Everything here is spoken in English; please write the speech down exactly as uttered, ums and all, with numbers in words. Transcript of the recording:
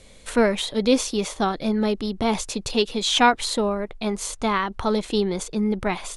First, Odysseus thought it might be best to take his sharp sword and stab Polyphemus in the breast.